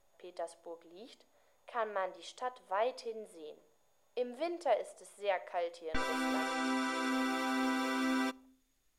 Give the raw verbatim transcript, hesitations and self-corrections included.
Petersburg liegt, kann man die Stadt weithin sehen. Im Winter ist es sehr kalt hier in Russland.